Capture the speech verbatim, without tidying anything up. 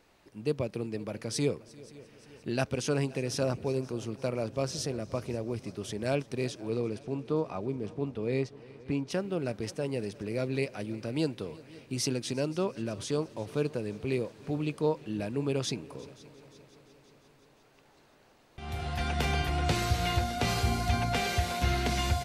de patrón de embarcación. Las personas interesadas pueden consultar las bases en la página web institucional doble u doble u doble u punto agüimes punto es, pinchando en la pestaña desplegable Ayuntamiento y seleccionando la opción Oferta de empleo público, la número cinco.